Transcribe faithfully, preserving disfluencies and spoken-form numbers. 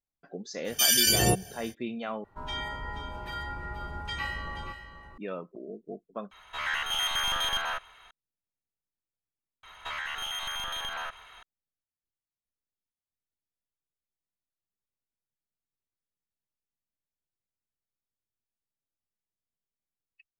cũng sẽ phải đi làm thay phiên nhau giờ của của văn.